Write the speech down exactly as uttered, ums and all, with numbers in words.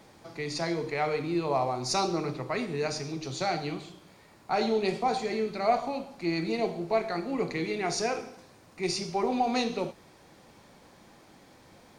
que es algo que ha venido avanzando en nuestro país desde hace muchos años. Hay un espacio, hay un trabajo que viene a ocupar canguros, que viene a hacer que si por un momento